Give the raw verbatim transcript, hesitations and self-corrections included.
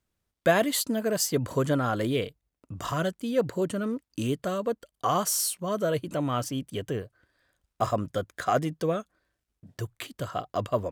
प्यारिस्नगरस्य भोजनालये भारतीयभोजनं एतावत् आस्वादरहितम् आसीत् यत् अहं तत् खादित्वा दुःखितः अभवम्।